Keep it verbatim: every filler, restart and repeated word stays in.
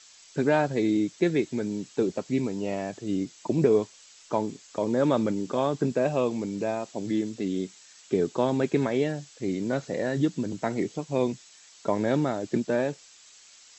Thực ra thì cái việc mình tự tập gym ở nhà thì cũng được. Còn còn nếu mà mình có kinh tế hơn, mình ra phòng gym thì kiểu có mấy cái máy á, thì nó sẽ giúp mình tăng hiệu suất hơn. Còn nếu mà kinh tế